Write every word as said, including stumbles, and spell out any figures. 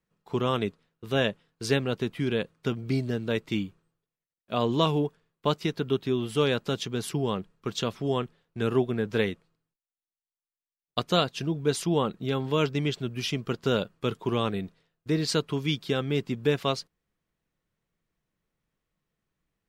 Kuranit dhe zemrat e tyre të binden ndaj tij. E Allahu patjetër do t'i udhëzojë ata që besuan, përqafuan në rrugën e drejtë. Ata që nuk besuan janë vazhdimisht në dyshim për të, për Kuranin, derisa t'u vijë kiameti befas